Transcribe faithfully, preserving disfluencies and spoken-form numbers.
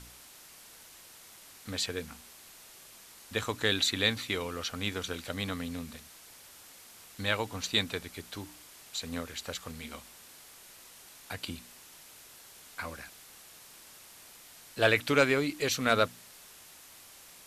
Me sereno. Dejo que el silencio o los sonidos del camino me inunden. Me hago consciente de que tú, Señor, estás conmigo. Aquí. Ahora. La lectura de hoy es una adaptación.